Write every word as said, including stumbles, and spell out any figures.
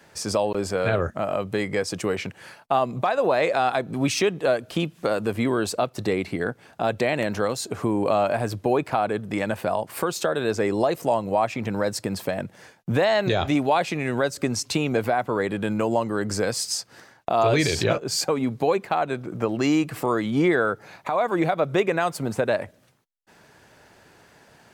This is always a, a big uh, situation. Um, by the way, uh, I, we should uh, keep uh, the viewers up to date here. Uh, Dan Andros, who uh, has boycotted the N F L, first started as a lifelong Washington Redskins fan. Then yeah. the Washington Redskins team evaporated and no longer exists. Uh, Deleted, so, yeah. So you boycotted the league for a year. However, you have a big announcement today.